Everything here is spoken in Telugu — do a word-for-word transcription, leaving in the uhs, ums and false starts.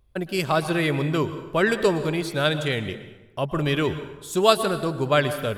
కి హాజరయ్యే ముందు పళ్ళు తోముకుని స్నానం చేయండి, అప్పుడు మీరు సువాసనతో గుబాళిస్తారు.